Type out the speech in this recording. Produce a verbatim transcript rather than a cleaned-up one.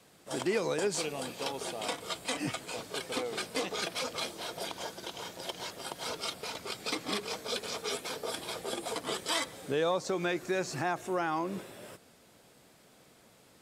The deal is... Put it on the dull side. Flip it over. They also make this half round.